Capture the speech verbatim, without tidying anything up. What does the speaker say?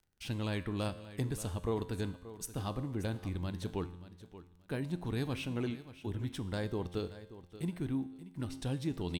വർഷങ്ങളായിട്ടുള്ള എന്റെ സഹപ്രവർത്തകൻ സ്ഥാപനം വിടാൻ തീരുമാനിച്ചപ്പോൾ കഴിഞ്ഞ കുറെ വർഷങ്ങളിൽ ഒരുമിച്ചുണ്ടായതോർത്ത് എനിക്കൊരു നൊസ്റ്റാൾജിയ തോന്നി.